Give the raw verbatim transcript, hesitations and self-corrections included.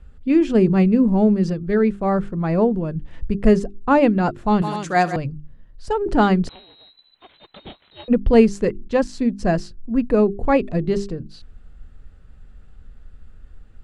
Usually my new home isn't very far from my old one because I am not fond of traveling. Sometimes, in a place that just suits us, we go quite a distance.